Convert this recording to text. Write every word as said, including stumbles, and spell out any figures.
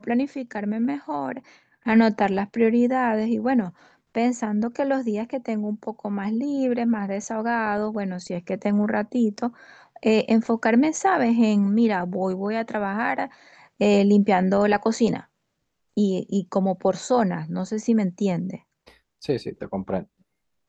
planificarme mejor, anotar las prioridades y bueno, pensando que los días que tengo un poco más libres, más desahogados, bueno, si es que tengo un ratito, eh, enfocarme, ¿sabes? En, mira, voy, voy a trabajar eh, limpiando la cocina y, y como por zonas, no sé si me entiendes. Sí, sí, te comprendo.